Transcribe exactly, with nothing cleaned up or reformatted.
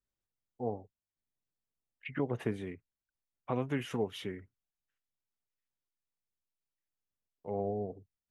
어, 비교가 되지. 받아들일 수가 없이. 어,